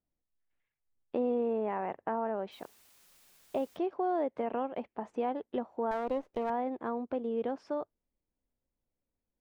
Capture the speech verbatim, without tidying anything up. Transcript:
Eh, a ver, ahora voy yo. ¿En qué juego de terror espacial los jugadores evaden a un peligroso